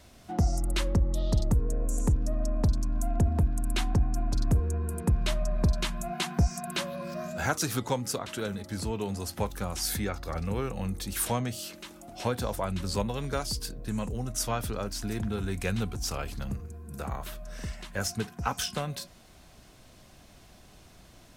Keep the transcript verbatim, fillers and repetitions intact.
Herzlich willkommen zur aktuellen Episode unseres Podcasts vier acht drei null und ich freue mich heute auf einen besonderen Gast, den man ohne Zweifel als lebende Legende bezeichnen darf. Er ist mit Abstand